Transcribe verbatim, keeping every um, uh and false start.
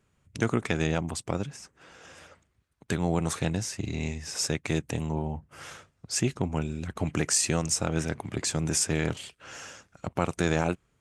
Yo creo que de ambos padres. Tengo buenos genes y sé que tengo, sí, como el- la complexión, ¿sabes? La complexión de ser, aparte de alto.